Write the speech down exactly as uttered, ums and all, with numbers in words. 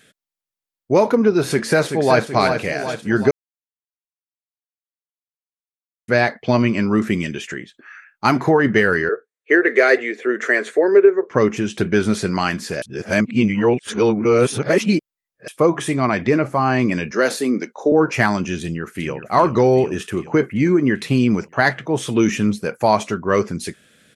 Welcome to the Successful, Successful Life Podcast, Life, your go vac plumbing and roofing industries. I'm Corey Barrier, here to guide you through transformative approaches to business and mindset. Focusing on identifying and addressing the core challenges in your field. Our goal is to equip you and your team with practical solutions that foster growth and success.